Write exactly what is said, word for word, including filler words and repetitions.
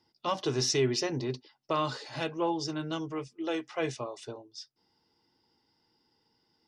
After the series ended, Bach had roles in a number of low-profile films.